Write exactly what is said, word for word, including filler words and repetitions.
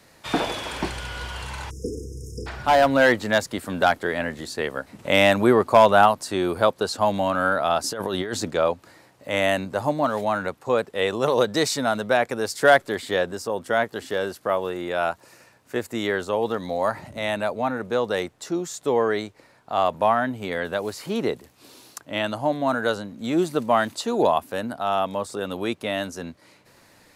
Hi, I'm Larry Janeski from Doctor Energy Saver, and we were called out to help this homeowner uh, several years ago, and the homeowner wanted to put a little addition on the back of this tractor shed. This old tractor shed is probably uh, fifty years old or more, and uh, wanted to build a two-story uh, barn here that was heated. And the homeowner doesn't use the barn too often, uh, mostly on the weekends, and